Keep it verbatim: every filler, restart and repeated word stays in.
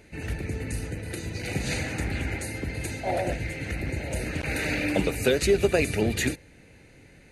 On the thirtieth of April, two